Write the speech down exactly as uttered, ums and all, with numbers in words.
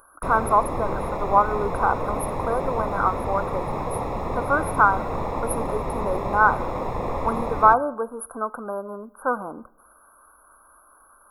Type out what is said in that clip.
times altogether for the Waterloo Cup and was declared the winner on four occasions. The first time was in eighteen eighty-nine, when he divided with his kennel companion Trohind